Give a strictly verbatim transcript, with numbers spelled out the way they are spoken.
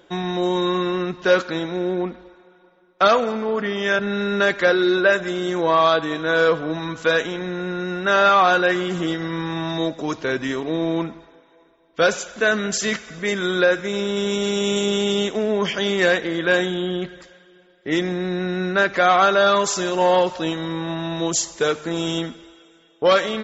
منتقمون أو نرينك الذي وعدناهم فإنا عليهم مقتدرون فاستمسك بالذي أوحي إليك إنك على صراط مستقيم وإن